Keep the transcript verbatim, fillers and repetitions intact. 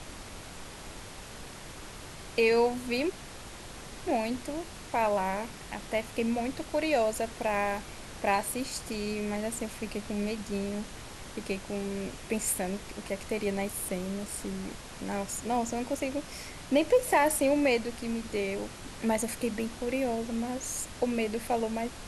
Eu vi muito falar, até fiquei muito curiosa para para assistir, mas assim, eu fiquei com medinho, fiquei com pensando o que é que teria nas cenas, se... Nossa, nossa, eu não consigo nem pensar assim o medo que me deu, mas eu fiquei bem curiosa, mas o medo falou mais